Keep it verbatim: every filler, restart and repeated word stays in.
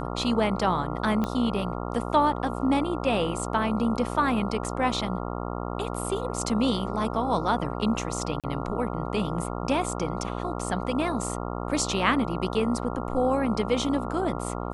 she went on, unheeding the thought of many days finding defiant expression. It seems to me, like all other interesting and important things, destined to help something else. Christianity begins with the poor and division of goods.